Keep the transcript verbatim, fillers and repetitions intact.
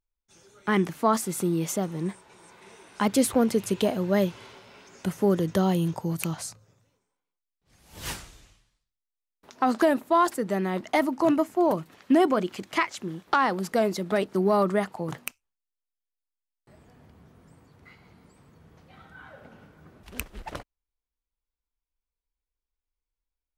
I'm the fastest in year seven. I just wanted to get away before the dying caught us. I was going faster than I've ever gone before. Nobody could catch me. I was going to break the world record.